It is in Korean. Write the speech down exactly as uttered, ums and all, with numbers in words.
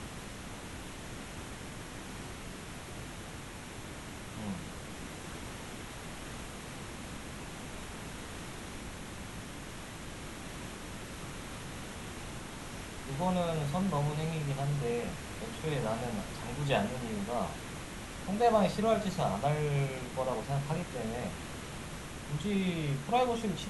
음. 이거는 선 넘은 행위이긴 한데, 애초에 나는 잠그지 않는 이유가 상대방이 싫어할 짓은 안 할 거라고 생각하기 때문에 굳이 프라이버시를